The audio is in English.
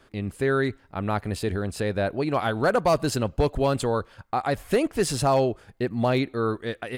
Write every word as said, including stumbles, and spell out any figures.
In theory, I'm not going to sit here and say that, well, you know, I read about this in a book once, or I think this is how it might, or